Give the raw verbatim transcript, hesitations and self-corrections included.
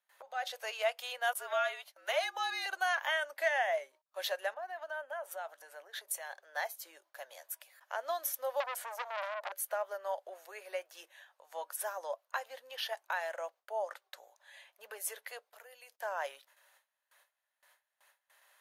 Бачите, як її називають неймовірна ен кей. Хоча для мене вона назавжди залишиться Настею Кам'янських. Анонс нового сезону нам представлено у вигляді вокзалу, а вірніше аеропорту. Ніби зірки прилітають